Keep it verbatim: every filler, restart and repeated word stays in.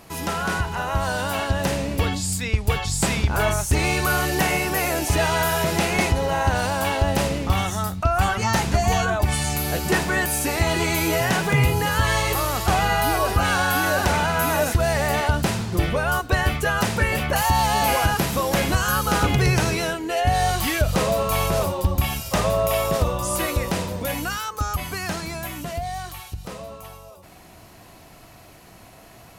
What you see, what you see, bro? I see my name in shining lights. Uh-huh. Oh, uh-huh. yeah, yeah. What else? A different city every night. Uh-huh. Oh, yeah. I yeah. swear the world better prepare for when I'm a billionaire. Yeah. Oh, oh, sing it. When I'm a billionaire. Oh.